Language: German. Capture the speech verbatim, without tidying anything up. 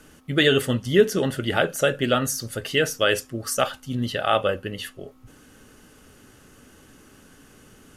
Über Ihre fundierte und für die Halbzeitbilanz zum Verkehrsweißbuch sachdienliche Arbeit bin ich froh.